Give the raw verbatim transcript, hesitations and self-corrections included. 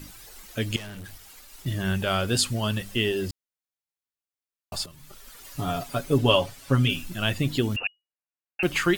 again, and uh, this one is awesome. Uh, well, for me, and I think you'll enjoy a treat.